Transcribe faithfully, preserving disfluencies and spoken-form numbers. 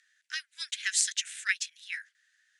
I won't have such a fright in here.